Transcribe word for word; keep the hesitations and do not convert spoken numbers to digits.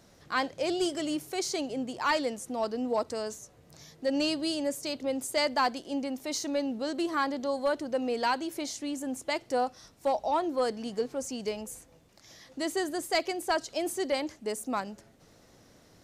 and illegally fishing in the island's northern waters. The Navy in a statement said that the Indian fishermen will be handed over to the Meladi Fisheries Inspector for onward legal proceedings. This is the second such incident this month.